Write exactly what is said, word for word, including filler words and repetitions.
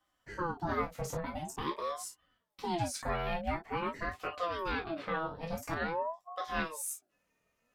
who applied for some of these babies. Can you describe your protocol for doing that and how it has gone? Because